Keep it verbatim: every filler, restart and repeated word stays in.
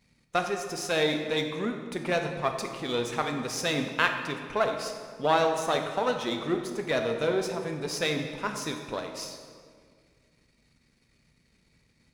That is to say, they group together particulars having the same active place, while psychology groups together those having the same passive place.